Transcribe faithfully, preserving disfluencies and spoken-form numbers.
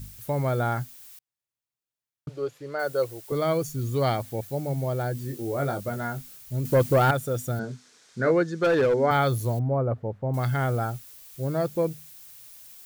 formula dosima de vukula usizua for formulaji o alabana untoto asasan na wajiba ya wa zomo la for forma hala una to